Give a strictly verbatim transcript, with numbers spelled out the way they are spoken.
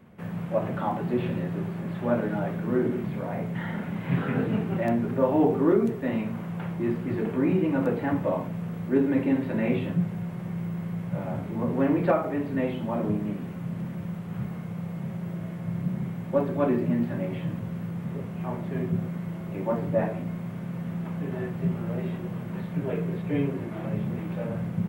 what the composition is. It's, it's whether or not it grooves, right? And the whole groove thing is, is a breathing of a tempo, rhythmic intonation. Uh, when we talk of intonation, what do we mean? What, what is intonation? On tune. Okay, what does that mean? It's in relation, like the strings in relation to each other.